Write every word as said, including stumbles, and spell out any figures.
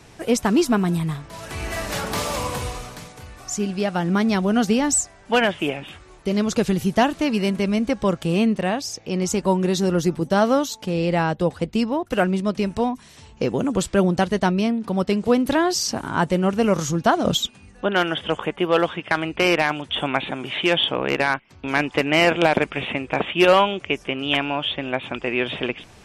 esta misma mañana. Silvia Balmaña, buenos días. Buenos días. Tenemos que felicitarte, evidentemente, porque entras en ese Congreso de los Diputados, que era tu objetivo, pero al mismo tiempo, eh, bueno, pues preguntarte también cómo te encuentras a tenor de los resultados. Bueno, nuestro objetivo, lógicamente, era mucho más ambicioso, era mantener la representación que teníamos en las anteriores elecciones